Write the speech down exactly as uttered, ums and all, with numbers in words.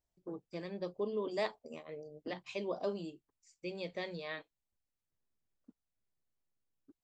والكلام ده كله، لا يعني لا، حلوة قوي، في دنيا تانية يعني.